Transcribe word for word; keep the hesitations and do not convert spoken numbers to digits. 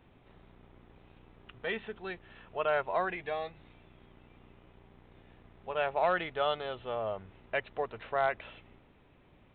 basically, what I have already done, what I have already done is um, export the tracks